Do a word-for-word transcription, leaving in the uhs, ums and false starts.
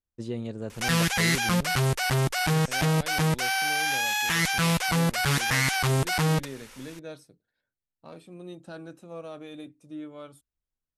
Gideceğin yeri zaten. Yürüyerek bile gidersin. Abi şimdi bunun interneti var abi, elektriği var.